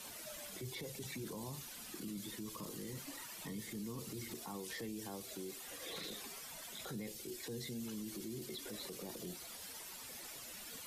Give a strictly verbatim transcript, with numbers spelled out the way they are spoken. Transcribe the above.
To check if you are, you just look up there, and if you're not, this I will show you how to connect it. First thing you need to do is press the black link.